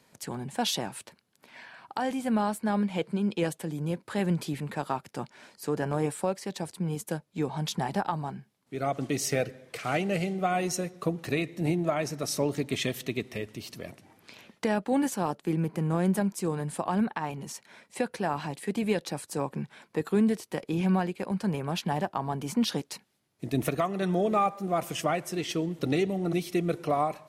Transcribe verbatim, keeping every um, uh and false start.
Sanktionen verschärft. All diese Maßnahmen hätten in erster Linie präventiven Charakter, so der neue Volkswirtschaftsminister Johann Schneider-Ammann. Wir haben bisher keine Hinweise, konkreten Hinweise, dass solche Geschäfte getätigt werden. Der Bundesrat will mit den neuen Sanktionen vor allem eines: für Klarheit für die Wirtschaft sorgen, begründet der ehemalige Unternehmer Schneider-Ammann diesen Schritt. In den vergangenen Monaten war für schweizerische Unternehmungen nicht immer klar,